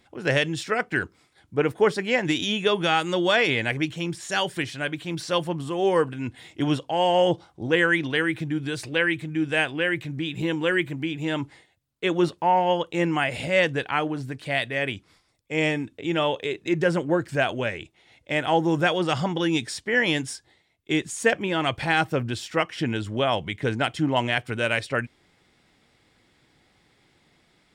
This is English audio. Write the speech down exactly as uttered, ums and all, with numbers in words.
I was the head instructor. But of course, again, the ego got in the way, and I became selfish, and I became self-absorbed, and it was all Larry. Larry can do this. Larry can do that. Larry can beat him. Larry can beat him. It was all in my head that I was the cat daddy. And, you know, it, it doesn't work that way. And although that was a humbling experience, it set me on a path of destruction as well, because not too long after that, I started